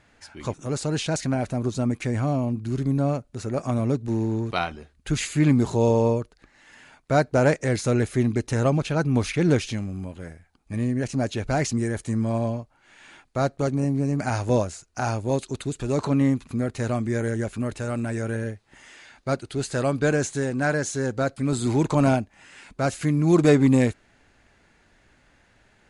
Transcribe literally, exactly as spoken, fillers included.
خب حالا سال شصت که من رفتم روزنامه کیهان، دوربینا به اصطلاح آنالوگ بود. بله. توش فیلم می‌خورد. بعد برای ارسال فیلم به تهران ما چقدر مشکل داشتیم اون موقع. یعنی می‌رفتیم از جبهه عکس می‌گرفتیم ما، بعد بعد می‌رفتیم اهواز اهواز اتوبوس پیدا کنیم فیلم رو تهران بیاره یا فیلم رو تهران نیاره، بعد اتوبوس تهران برسه نرسه، بعد فیلمو ظهور کنن، بعد فیلم نور ببینه.